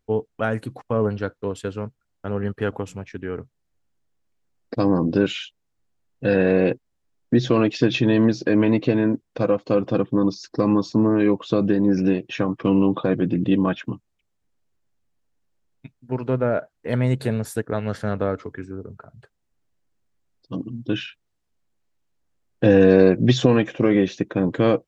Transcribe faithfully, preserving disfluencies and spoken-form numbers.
O belki kupa alınacaktı o sezon. Ben Olympiakos maçı diyorum. Tamamdır. Ee, Bir sonraki seçeneğimiz Emenike'nin taraftarı tarafından ıslıklanması mı yoksa Denizli şampiyonluğun kaybedildiği maç mı? Burada da Emenike'nin ıslıklanmasına daha çok üzülürüm kanka. Tamamdır. Ee, bir sonraki tura geçtik kanka.